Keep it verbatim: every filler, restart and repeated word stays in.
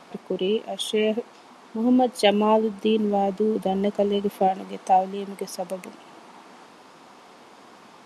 ކުރީ އަށޭހް މުޙައްމަދު ޖަމާލުއްދީނު ވާދޫ ދަންނަކަލޭގެފާނުގެ ތަޢުލީމުގެ ސަބަބުން